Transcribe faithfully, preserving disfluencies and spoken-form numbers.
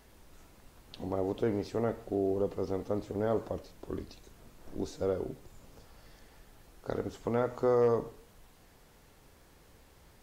Am mai avut o emisiune cu reprezentanții unui alt partid politic, U S R-ul, care îmi spunea că